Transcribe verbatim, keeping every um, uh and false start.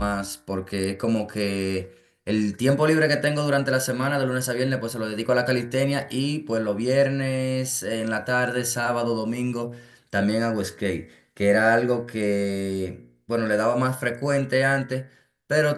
más porque es como que el tiempo libre que tengo durante la semana, de lunes a viernes, pues se lo dedico a la calistenia y pues los viernes en la tarde, sábado, domingo, también hago skate, que era algo que, bueno, le daba más frecuente antes, pero